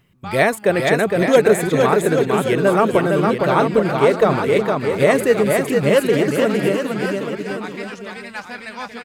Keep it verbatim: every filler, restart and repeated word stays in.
Case கனெக்ஷனை புது அட்ரஸ்க்கு மாத்துறதுக்கு என்னெல்லாம் பண்ணலாம் கால் பண்ணி கேட்காம கேட்காம கேஸ் ஏஜென்சிக்கு நேர்ல எதுக்கு வந்தீங்க?